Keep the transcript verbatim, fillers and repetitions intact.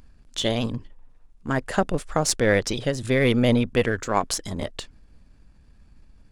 Jane, my cup of prosperity has very many bitter drops in it.